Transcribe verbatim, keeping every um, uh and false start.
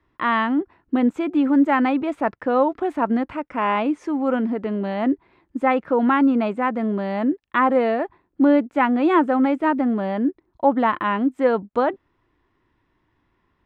आं मोनसे दिहुनजानाय बेसादखौ फोसाबनो थाखाय सुबुरुन होदोंमोन, जायखौ मानिनाय जादोंमोन आरो मोजाङै आजावनाय जादोंमोन, अब्ला आं जोबोद